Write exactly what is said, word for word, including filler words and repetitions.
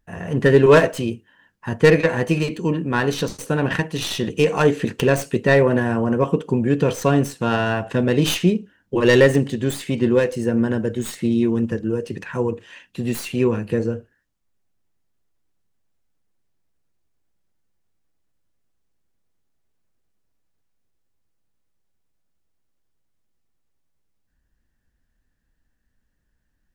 آه، انت دلوقتي هترجع هتيجي تقول معلش اصل انا ما خدتش الاي اي في الكلاس بتاعي، وانا وانا باخد كمبيوتر ساينس ف... فماليش فيه، ولا لازم تدوس فيه دلوقتي زي ما انا بدوس فيه وانت دلوقتي بتحاول تدوس فيه وهكذا؟